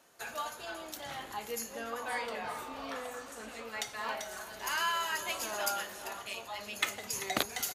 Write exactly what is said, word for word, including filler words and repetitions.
Walking in the I didn't know it was something like that. Ah, thank you so much. Okay, let me continue.